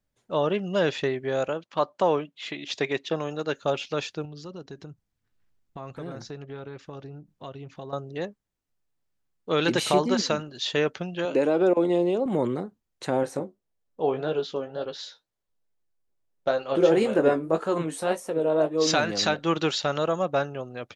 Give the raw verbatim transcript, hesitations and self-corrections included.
Arayayım da Efe'yi bir ara. Hatta o şey, işte geçen oyunda da karşılaştığımızda da dedim. Kanka ben Ha. seni bir ara Efe arayayım, arayayım falan diye. Öyle E bir de şey kaldı diyeyim mi? sen şey yapınca Beraber oynayalım mı onunla? Çağırsam. oynarız oynarız. Ben Dur açım arayayım da ya. ben bakalım müsaitse beraber bir oyun Sen oynayalım sen ya. dur dur sen arama ben yolunu yapayım.